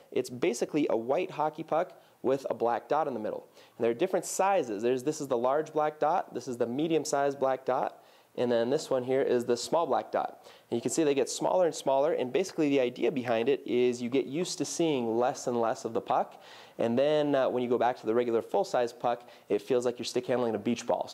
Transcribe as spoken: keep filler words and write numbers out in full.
It's basically a white hockey puck with a black dot in the middle. And there are different sizes. There's, this is the large black dot, this is the medium-sized black dot, and then this one here is the small black dot. And you can see they get smaller and smaller, and basically the idea behind it is you get used to seeing less and less of the puck, and then uh, when you go back to the regular full-size puck, it feels like you're stick handling a beach ball.